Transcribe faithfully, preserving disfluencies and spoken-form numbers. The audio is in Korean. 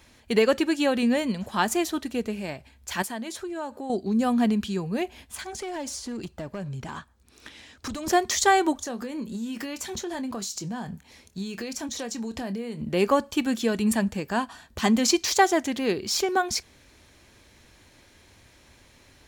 이 네거티브 기어링은 과세소득에 대해 자산을 소유하고 운영하는 비용을 상쇄할 수 있다고 합니다. 부동산 투자의 목적은 이익을 창출하는 것이지만 이익을 창출하지 못하는 네거티브 기어링 상태가 반드시 투자자들을 실망시키는